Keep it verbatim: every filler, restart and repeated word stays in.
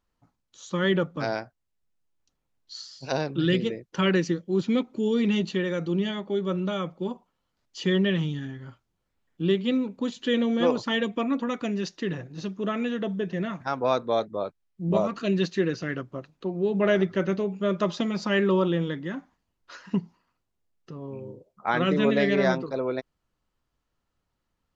Side upper. हाँ हाँ, नहीं लेकिन नहीं। थर्ड एसी उसमें कोई नहीं छेड़ेगा, दुनिया का कोई बंदा आपको छेड़ने नहीं आएगा। लेकिन कुछ ट्रेनों में वो तो साइड अपर ना थोड़ा कंजेस्टेड है, जैसे पुराने जो डब्बे थे ना, हाँ, बहुत बहुत बहुत बहुत। बहुत कंजेस्टेड है साइड अपर, तो वो बड़ा हाँ। दिक्कत है। तो मैं- तब से मैं साइड लोअर लेने लग गया। हम्म। तो आंटी राजधानी बोलेंगे वगैरह या में तो अंकल बोलेंगे,